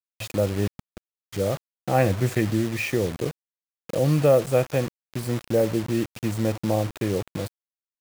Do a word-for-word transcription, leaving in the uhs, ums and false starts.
vereceği. Aynen büfe gibi bir şey oldu. Onu da zaten bizimkilerde bir hizmet mantığı yok.